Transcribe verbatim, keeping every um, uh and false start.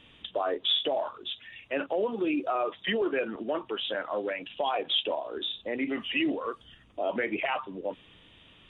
by stars. And only uh, fewer than one percent are ranked five stars, and even fewer, uh, maybe half of one,